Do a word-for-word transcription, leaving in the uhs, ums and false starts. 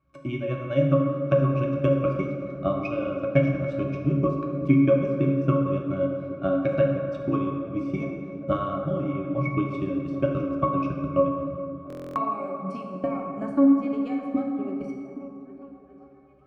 И, наверное, на этом хотел уже тебя спросить, а уже заканчивая наш сегодняшний выпуск, какие у тебя мысли в целом, наверное, касательно теории ви си, а, ну и, может быть, для себя тоже рассматриваешь это направление. А, Дим, да, на самом деле я рассматриваю